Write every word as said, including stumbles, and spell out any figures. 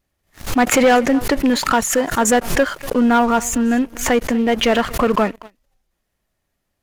Материалдын түп нускасы Азаттык уналгасынын сайтында жарык көргөн.